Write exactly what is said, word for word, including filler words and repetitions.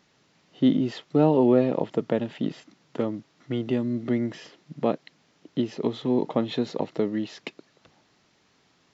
he is well aware of the benefits the medium brings but is also conscious of the risks